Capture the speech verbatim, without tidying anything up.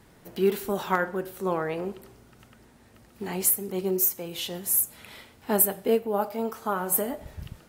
Beautiful hardwood flooring, nice and big and spacious. Has a big walk-in closet